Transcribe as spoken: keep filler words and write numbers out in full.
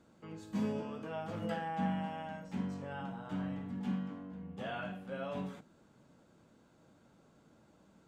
For the last time, and I felt